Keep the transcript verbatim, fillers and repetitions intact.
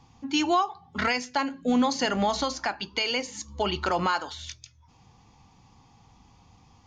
Antiguo restan unos hermosos capiteles policromados.